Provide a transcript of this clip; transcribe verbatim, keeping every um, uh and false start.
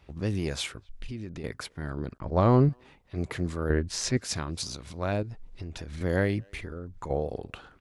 Ovidius repeated the experiment alone and converted six ounces of lead into very pure gold.